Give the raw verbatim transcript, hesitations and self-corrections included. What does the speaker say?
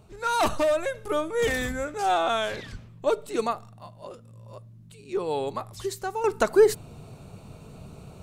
No, l'improvviso, dai. Oddio, ma... Oddio, ma questa volta questo...